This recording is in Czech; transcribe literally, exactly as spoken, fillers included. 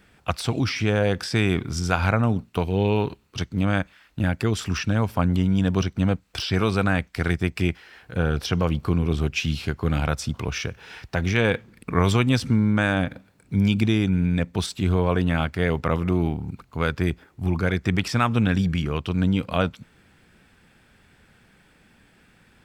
a co už je jaksi za hranou toho, řekněme, nějakého slušného fandění nebo řekněme přirozené kritiky třeba výkonu rozhodčích jako na hrací ploše. Takže rozhodně jsme nikdy nepostihovali nějaké opravdu takové ty vulgarity, byť se nám to nelíbí, jo, to není, ale